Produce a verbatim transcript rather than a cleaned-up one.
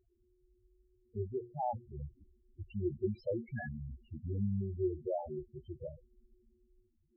Is it possible that you would be so kind to bring me the advice for today?